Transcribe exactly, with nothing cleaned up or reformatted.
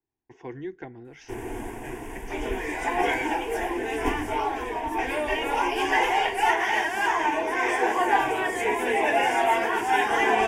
For newcomers.